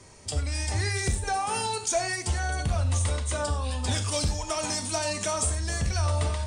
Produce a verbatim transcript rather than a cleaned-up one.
Please don't take your guns to town. Little you not live like a silly clown.